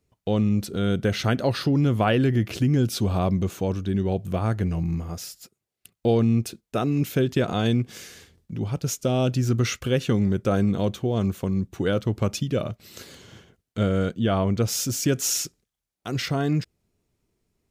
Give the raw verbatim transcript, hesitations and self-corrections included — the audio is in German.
Und äh, der scheint auch schon eine Weile geklingelt zu haben, bevor du den überhaupt wahrgenommen hast. Und dann fällt dir ein, du hattest da diese Besprechung mit deinen Autoren von Puerto Partida. Äh, ja, und das ist jetzt anscheinend